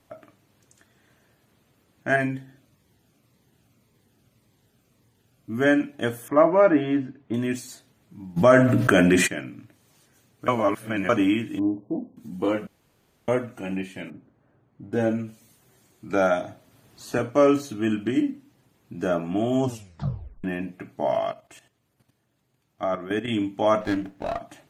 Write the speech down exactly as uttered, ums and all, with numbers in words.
And when a flower is in its bud condition, when a flower is in its bud, bud condition, then the sepals will be the most prominent part or very important part.